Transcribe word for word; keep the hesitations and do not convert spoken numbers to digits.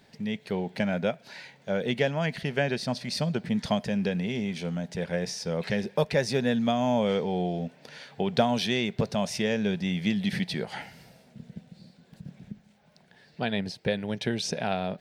technique au Canada. Euh, également écrivain de science-fiction depuis une trentaine d'années et je m'intéresse occ- occasionnellement euh, aux, aux dangers et potentiels des villes du futur. My name is Ben Winters. Uh,